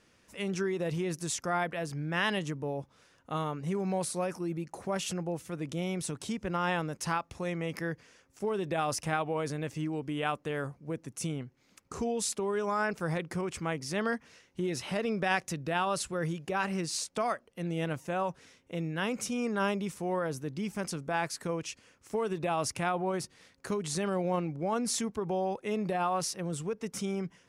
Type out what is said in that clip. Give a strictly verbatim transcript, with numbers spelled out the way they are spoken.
injury that he has described as manageable. Um, he will most likely be questionable for the game, so keep an eye on the top playmaker for the Dallas Cowboys and if he will be out there with the team. Cool storyline for head coach Mike Zimmer. He is heading back to Dallas, where he got his start in the N F L in nineteen ninety-four as the defensive backs coach for the Dallas Cowboys. Coach Zimmer won one Super Bowl in Dallas and was with the team